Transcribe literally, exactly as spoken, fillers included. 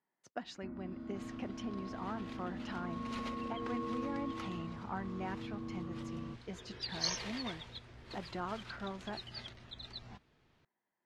especially when this continues on for a time. And when we are in pain, our natural tendency is to turn inward. A dog curls up